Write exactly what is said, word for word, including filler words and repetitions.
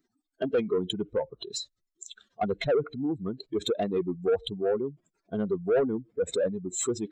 and then go into the properties. Under character movement, we have to enable water volume, and under volume, we have to enable physical